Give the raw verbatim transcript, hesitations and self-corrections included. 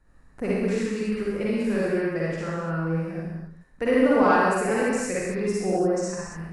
They wish we could any further adventure on our way home. But in the wilds, the unexpected is always happening.